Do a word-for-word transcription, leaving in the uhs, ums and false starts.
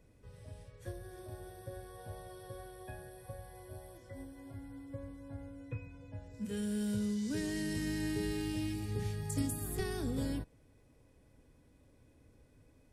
The way to celebrate.